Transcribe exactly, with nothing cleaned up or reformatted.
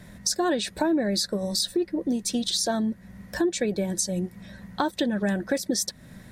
Scottish primary schools frequently teach some country dancing, often around Christmas time.